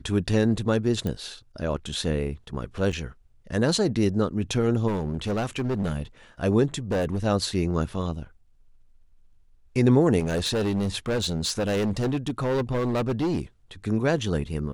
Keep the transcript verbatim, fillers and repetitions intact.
to attend to my business, I ought to say, to my pleasure. And as I did not return home till after midnight, I went to bed without seeing my father. In the morning I said in his presence that I intended to call upon Labadie to congratulate him